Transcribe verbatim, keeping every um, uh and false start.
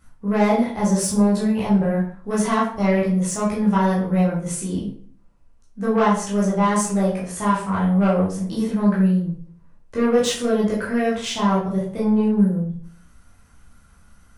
red as a smouldering ember, was half buried in the silken violet rim of the sea. The west was a vast lake of saffron and rose and ethereal green, through which floated the curved shadow of the thin new moon.